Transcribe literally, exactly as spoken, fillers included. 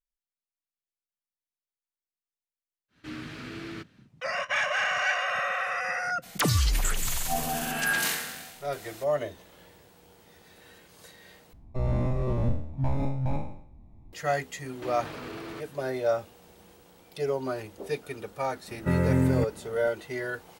Oh, good morning. Try to uh, get my uh, get all my thickened epoxy. I need that fillets around here